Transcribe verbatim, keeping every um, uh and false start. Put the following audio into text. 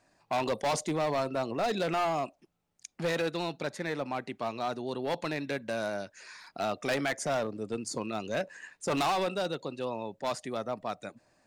அவங்க பாசிட்டிவா வாழ்ந்தாங்களா இல்லைன்னா வேற எதுவும் பிரச்சனையில மாட்டிப்பாங்க, அது ஒரு ஓப்பன் எண்டட் கிளைமேக்ஸா இருந்ததுன்னு சொன்னாங்க. ஸோ நான் வந்து அதை கொஞ்சம் பாசிட்டிவா தான் பார்த்தேன்.